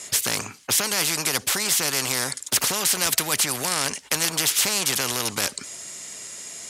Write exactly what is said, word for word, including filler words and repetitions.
thing. Sometimes you can get a preset in here that's close enough to what you want and then just change it a little bit.